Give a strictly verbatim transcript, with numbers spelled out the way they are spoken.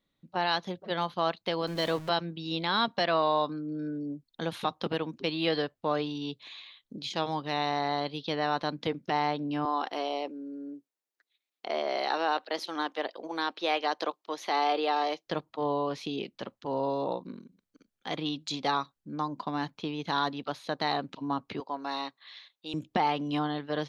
Imparato il pianoforte quando ero bambina, però, mhmm, l'ho fatto per un periodo e poi diciamo che richiedeva tanto impegno, ehm, e aveva preso una per una piega troppo seria e troppo sì, troppo, mhmm, rigida, non come attività di passatempo, ma più come impegno nel vero